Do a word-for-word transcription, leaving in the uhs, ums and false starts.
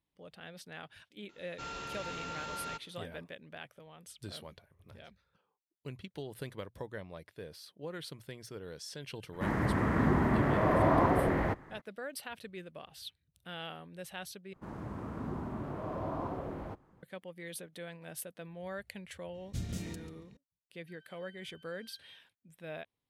couple of times now. Eat, uh, killed and eaten rattlesnake. She's only yeah. been bitten back the once. Just but, one time. Nice. Yeah. When people think about a program like this, what are some things that are essential to running this program? That the birds have to be the boss. Um, this has to be a couple of years of doing this, that the more control you give your coworkers, your birds, the